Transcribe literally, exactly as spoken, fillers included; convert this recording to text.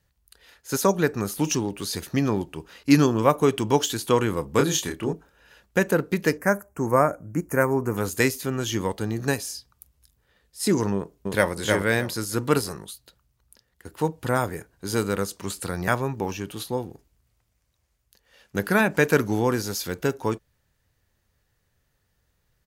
С оглед на случилото се в миналото и на това, което Бог ще стори в бъдещето, Петър пита как това би трябвало да въздейства на живота ни днес. Сигурно трябва да живеем с забързаност. Какво правя, за да разпространявам Божието Слово? Накрая Петър говори за света, който